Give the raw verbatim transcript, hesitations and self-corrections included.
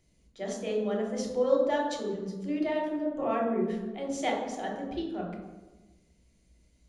Just then one of the spoiled duck children flew down from the barn roof and sat beside the peacock.